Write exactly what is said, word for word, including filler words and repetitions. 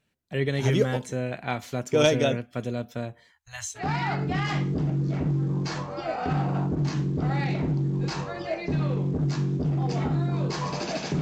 Are you gonna give you... Matt uh, a flat water ahead, paddle up uh, lesson? Alright, this is the first thing we do.